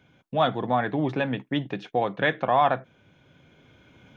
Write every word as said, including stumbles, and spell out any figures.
moegurmaanide uus lemmik Vintage Pood Retro Art.